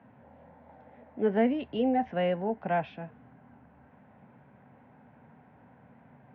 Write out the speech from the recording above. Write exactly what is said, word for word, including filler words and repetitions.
Назови имя своего краша.